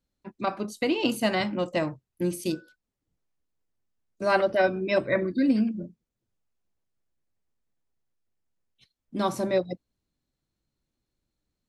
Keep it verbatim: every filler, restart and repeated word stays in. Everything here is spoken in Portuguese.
Uma puta experiência, né? No hotel em si. Lá no hotel, meu, é muito lindo. Nossa, meu,